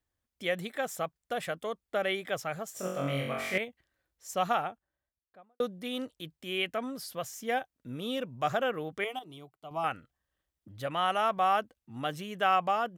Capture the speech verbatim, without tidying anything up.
नवत्यधिकसप्तशतोत्तरैकसहस्रतमे वर्षे सः कमरुद्दीन् इत्येतं स्वस्य मीर् बहररूपेण नियुक्तवान्, जमालाबाद् मजीदाबाद्